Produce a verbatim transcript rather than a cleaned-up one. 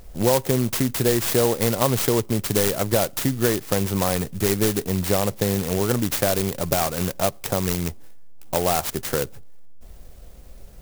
Welcome to today's show, and on the show with me today, I've got two great friends of mine, David and Jonathan, and we're going to be chatting about an upcoming Alaska trip.